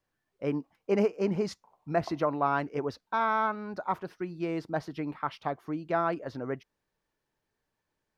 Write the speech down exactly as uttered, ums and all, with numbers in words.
In in in his message online, it was, and after three years messaging hashtag free guy as an original.